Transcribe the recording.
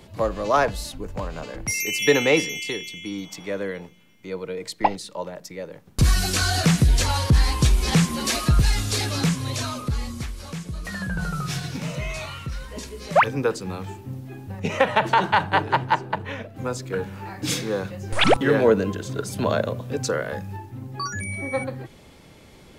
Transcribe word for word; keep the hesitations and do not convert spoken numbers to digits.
part of our lives with one another. It's, it's been amazing, too, to be together and be able to experience all that together. I think that's enough. That's good. Yeah. You're yeah. more than just a smile. It's all right.